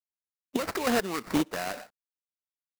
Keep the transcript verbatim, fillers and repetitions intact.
Let's go ahead and repeat that.